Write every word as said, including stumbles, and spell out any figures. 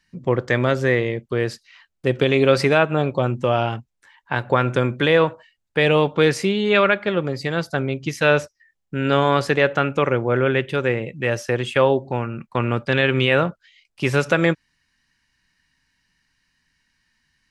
por temas de, pues, de peligrosidad, ¿no? En cuanto a, a cuanto a empleo. Pero pues sí, ahora que lo mencionas, también quizás no sería tanto revuelo el hecho de, de hacer show con, con no tener miedo. Quizás también